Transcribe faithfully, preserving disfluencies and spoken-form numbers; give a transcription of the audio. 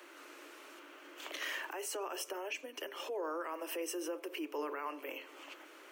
I saw astonishment and horror on the faces of the people around me.